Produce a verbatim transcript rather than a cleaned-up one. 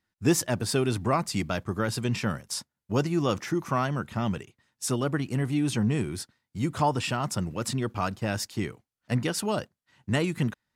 This episode is brought to you by Progressive Insurance. Whether you love true crime or comedy, celebrity interviews or news, you call the shots on what's in your podcast queue. And guess what? Now you can...